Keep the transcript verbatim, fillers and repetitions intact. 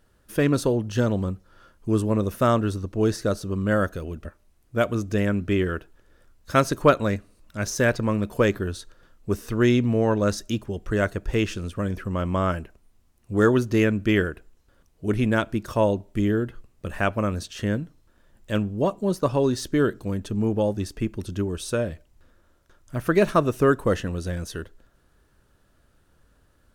famous old gentleman who was one of the founders of the Boy Scouts of America would be. That was Dan Beard. Consequently, I sat among the Quakers with three more or less equal preoccupations running through my mind. Where was Dan Beard? Would he not be called Beard, but have one on his chin? And what was the Holy Spirit going to move all these people to do or say? I forget how the third question was answered.